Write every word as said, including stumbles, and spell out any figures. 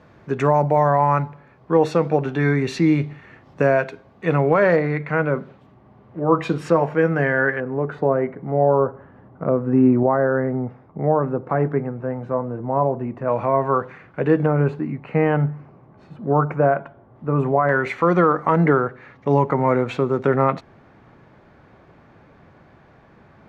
the drawbar on. Real simple to do. You see that in a way it kind of works itself in there and looks like more of the wiring, more of the piping and things on the model detail. However, I did notice that you can work that those wires further under the locomotive so that they're not